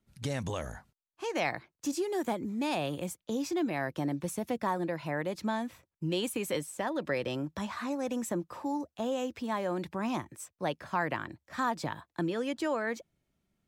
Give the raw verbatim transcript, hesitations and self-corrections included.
Gambler. Hey there. Did you know that May is Asian American and Pacific Islander Heritage Month? Macy's is celebrating by highlighting some cool A A P I-owned brands like Cardon, Kaja, Amelia George,